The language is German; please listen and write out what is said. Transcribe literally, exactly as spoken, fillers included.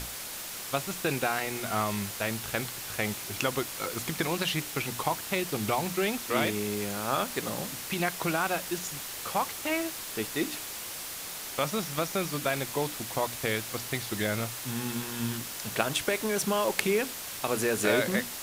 Was ist denn dein, ähm, dein Trendgetränk? Ich glaube, es gibt den Unterschied zwischen Cocktails und Longdrinks, right? Ja, genau. Pina Colada ist ein Cocktail? Richtig. Was ist, was sind so deine Go-To-Cocktails? Was trinkst du gerne? Mm, Planschbecken ist mal okay, aber sehr selten. Äh,